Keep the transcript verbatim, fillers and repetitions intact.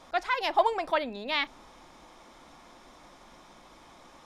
ก็ใช่ไงเพราะมึงเป็นคนอย่างนี้ไง